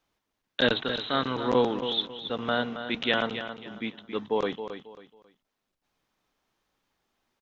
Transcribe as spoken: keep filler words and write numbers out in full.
As the sun rose, the man began to beat the boy.